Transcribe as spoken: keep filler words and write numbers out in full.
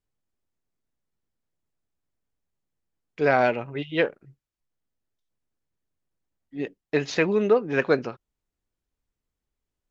Claro, y yo- y el segundo, ni le cuento.